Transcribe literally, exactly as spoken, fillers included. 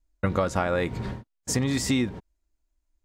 Don't go as high. Like as soon as you see